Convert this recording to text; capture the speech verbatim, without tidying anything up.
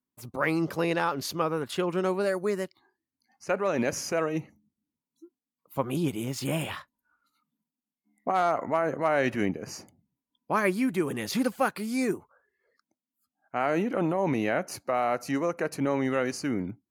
his brain clean out and smother the children over there with it. Is that really necessary? For me, it is, yeah. Why, why, why are you doing this? Why are you doing this? Who the fuck are you? Uh, you don't know me yet, but you will get to know me very soon.